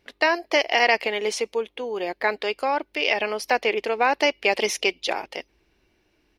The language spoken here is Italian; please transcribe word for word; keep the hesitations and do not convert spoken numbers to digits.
Importante era che nelle sepolture accanto ai corpi erano state ritrovate pietre scheggiate.